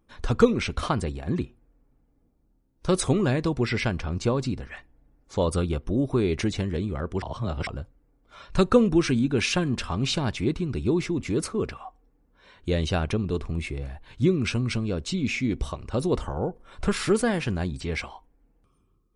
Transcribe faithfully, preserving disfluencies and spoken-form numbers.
他更是看在眼里。他从来都不是擅长交际的人，否则也不会之前人缘不好和了。他更不是一个擅长下决定的优秀决策者。眼下这么多同学硬生生要继续捧他做头，他实在是难以接受。